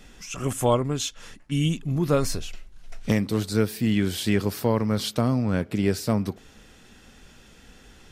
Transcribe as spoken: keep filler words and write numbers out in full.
reformas e mudanças. Entre os desafios e reformas estão a criação de